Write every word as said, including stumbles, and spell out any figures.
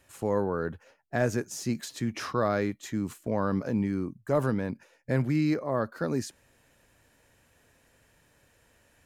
forward as it seeks to try to form a new government. And we are currently